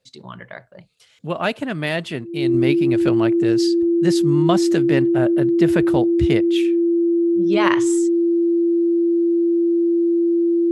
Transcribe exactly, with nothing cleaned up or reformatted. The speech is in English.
do Wander Darkly. Well, I can imagine in making a film like this, this must have been a, a difficult pitch. Yes.